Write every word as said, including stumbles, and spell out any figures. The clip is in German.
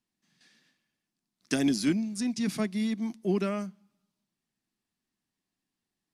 Deine Sünden sind dir vergeben oder